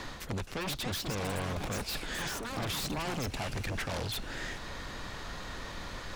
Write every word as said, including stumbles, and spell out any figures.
The first two stereo outputs are slider type of controls.